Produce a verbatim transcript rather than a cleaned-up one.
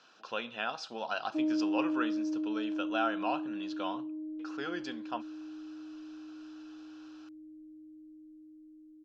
clean house? Well, I, I think there's a lot of reasons to believe that Lauri Markkanen is gone. It clearly didn't come